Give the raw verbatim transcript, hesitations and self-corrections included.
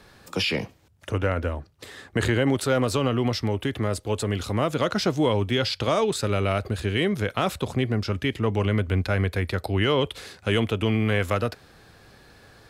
קשה. תודה, אדר. מחירי מוצרי המזון עלו משמעותית מאז פרוץ המלחמה, ורק השבוע הודיע שטראוס על העלאת מחירים, ואף תוכנית ממשלתית לא בולמת בינתיים את ההתייקרויות. היום תדון ועדת